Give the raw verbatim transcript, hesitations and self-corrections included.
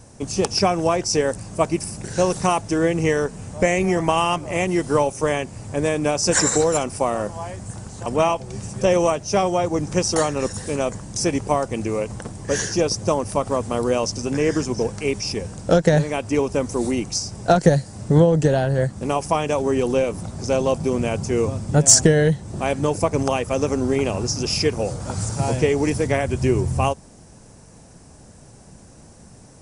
Shit, Shaun White's here. Fucking helicopter in here, bang your mom and your girlfriend, and then uh, set your board on fire. Well, tell you what, Shaun White wouldn't piss around in a, in a city park and do it. But just don't fuck around with my rails, because the neighbors will go apeshit. Okay. And I got to deal with them for weeks. Okay. We'll get out of here. And I'll find out where you live, because I love doing that too. That's scary. I have no fucking life. I live in Reno. This is a shithole. Okay, what do you think I have to do? File